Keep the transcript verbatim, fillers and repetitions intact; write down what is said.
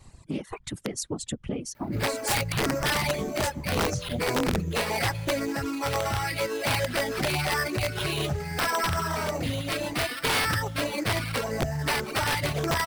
The effect of this was to place almost get up in the morning, there's a bit on your cheek.